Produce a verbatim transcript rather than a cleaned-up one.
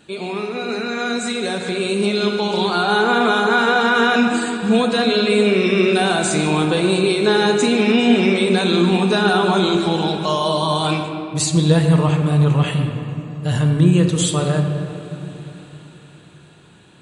أنزل فيه القرآن هدى للناس وبينات من الهدى والفرقان. بسم الله الرحمن الرحيم. أهمية الصلاة.